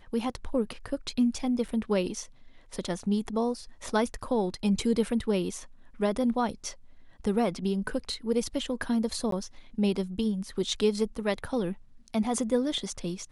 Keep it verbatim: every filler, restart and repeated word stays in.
We had pork cooked in ten different ways, such as meatballs sliced cold in two different ways, red and white, the red being cooked with a special kind of sauce made of beans which gives it the red color and has a delicious taste.